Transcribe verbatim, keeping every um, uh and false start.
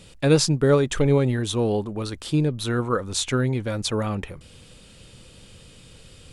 Edison, barely twenty-one years old, was a keen observer of the stirring events around him.